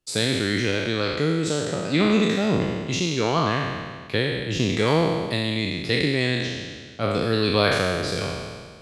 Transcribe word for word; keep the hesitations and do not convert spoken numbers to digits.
stay for your shit. Be like, go start coding. You don't need to code. You should go on there. Okay? You should go and you need to take advantage of the early Black Friday sale.